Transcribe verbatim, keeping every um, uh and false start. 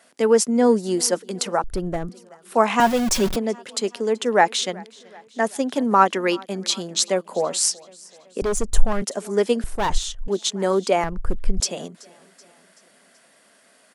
There was no use of interrupting them, for having taken a particular direction, nothing can moderate and change their course. It is a torrent of living flesh which no dam could contain.